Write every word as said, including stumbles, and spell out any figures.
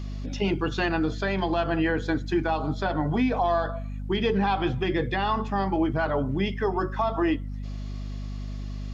eighteen percent in the same eleven years since two thousand seven. We are, we didn't have as big a downturn, but we've had a weaker recovery.